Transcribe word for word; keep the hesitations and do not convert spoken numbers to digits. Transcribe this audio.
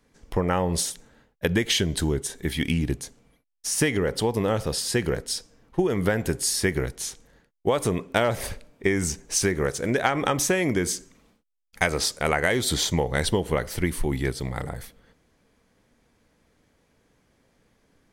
pronounced addiction to it if you eat it. Cigarettes. What on earth are cigarettes? Who invented cigarettes? What on earth is cigarettes? And I'm I'm saying this as a, like I used to smoke. I smoked for like three, four years of my life.